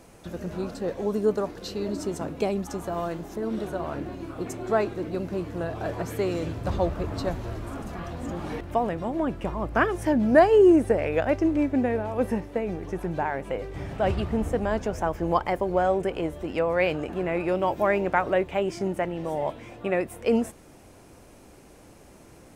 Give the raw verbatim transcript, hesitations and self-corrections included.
Of a computer, all the other opportunities like games design, film design, it's great that young people are, are seeing the whole picture. Volume, oh my god, that's amazing! I didn't even know that was a thing, which is embarrassing. Like, you can submerge yourself in whatever world it is that you're in. You know, you're not worrying about locations anymore. You know, it's in